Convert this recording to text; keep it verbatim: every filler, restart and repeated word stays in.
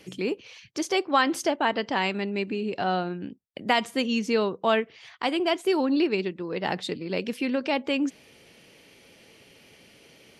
Just take one step at a time, and maybe um, that's the easier, or I think that's the only way to do it, actually. Like if you look at things